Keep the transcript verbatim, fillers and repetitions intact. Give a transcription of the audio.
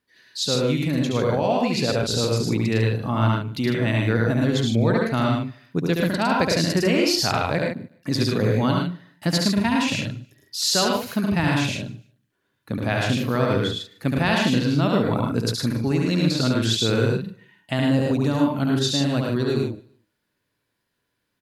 So you can enjoy all these episodes that we did on deer anger, and there's more to come with different topics. And today's topic is a great one. That's compassion, self-compassion, compassion for others. Compassion is another one that's completely misunderstood and that we don't understand, like, really